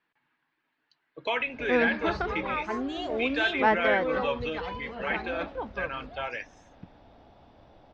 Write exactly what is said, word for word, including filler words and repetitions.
According to Eratosthenes, Vita Librae was observed to be brighter than Antares.